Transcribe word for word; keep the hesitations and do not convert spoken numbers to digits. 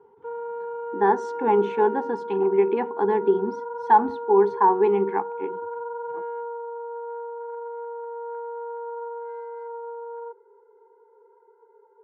Thus, to ensure the sustainability of other teams, some sports have been interrupted.